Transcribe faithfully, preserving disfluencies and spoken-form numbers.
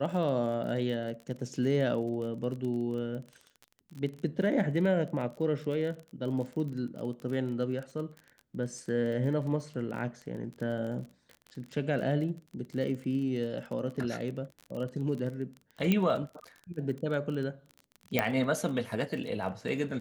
صراحة هي كتسلية أو برضو بت بتريح دماغك مع الكورة شوية، ده المفروض ال- أو الطبيعي إن ده بيحصل. بس آه، هنا في مصر العكس، يعني أنت بتشجع الأهلي بتلاقي فيه آه، حوارات اللعيبة، حوارات المدرب. ايوه. أنت بتتابع كل ده. يعني مثلا من الحاجات ال- العبثيه جدا